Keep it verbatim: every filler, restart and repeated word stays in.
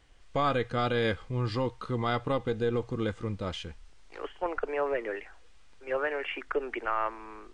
Pare că are un joc mai aproape de locurile fruntașe. Eu spun că Mioveniul. Mioveniul și Câmpina